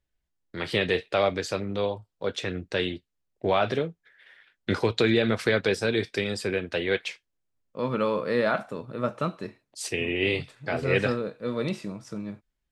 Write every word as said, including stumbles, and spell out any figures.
Imagínate, estaba pesando ochenta y cuatro y justo hoy día me fui a pesar y estoy en setenta y ocho. Oh, pero es harto, es bastante. Sí, Mucho. Eso, caleta. eso es buenísimo, según yo.